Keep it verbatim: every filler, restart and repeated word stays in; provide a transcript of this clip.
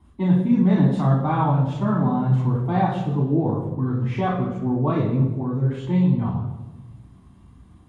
In a few minutes, our bow and stern lines were fast to the wharf where the shepherds were waiting for their steam yacht.